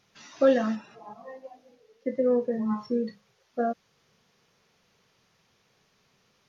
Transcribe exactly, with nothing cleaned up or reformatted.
Hola, ¿qué tengo que decir?